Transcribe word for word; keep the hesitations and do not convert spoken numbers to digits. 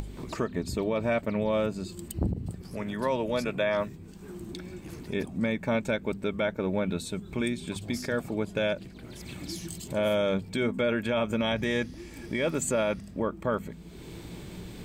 crooked. So what happened was is when you roll the window down, it made contact with the back of the window. So please just be careful with that. Uh, do a better job than I did. The other side worked perfect.